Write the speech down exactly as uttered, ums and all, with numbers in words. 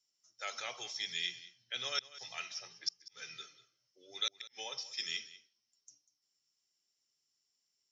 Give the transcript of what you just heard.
Da capo fine, erneut vom Anfang bis zum Ende. Oder Wort fine.